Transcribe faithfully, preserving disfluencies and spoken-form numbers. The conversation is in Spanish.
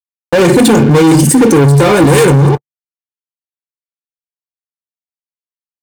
Oye, escucha, me dijiste que te gustaba leer, ¿no?